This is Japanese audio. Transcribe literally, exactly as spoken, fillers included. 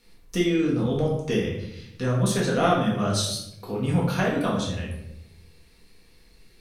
っていうのを思って、でもしかしたらラーメンはこう日本変えるかもしれない。